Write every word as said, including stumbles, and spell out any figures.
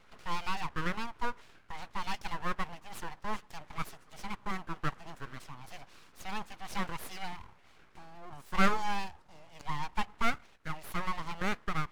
esta ley al Parlamento, proyecto de ley que lo que va a permitir sobre todo es que entre las instituciones puedan compartir información. Es decir, si una institución recibe un fraude y, y la detecta, avisando a los demás para